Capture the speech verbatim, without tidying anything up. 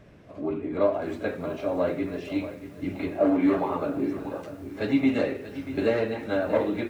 والاجراء هيستكمل ان شاء الله، هيجي لنا شيك يمكن اول يوم عمل باذن الله. فدي بدايه بدايه ان احنا برضه